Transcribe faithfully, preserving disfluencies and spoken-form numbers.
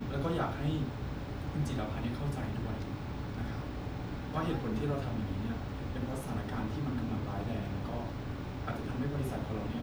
แล้วก็อยากให้คุณจิรพัฒน์เข้าใจด้วยนะครับว่าเหตุผลที่เราทำอย่างนี้เนี่ยเป็นเพราะสถานการณ์ที่มันกำลังร้ายแรงแล้วก็อาจจะทำให้บริษัทของเราเนี่ย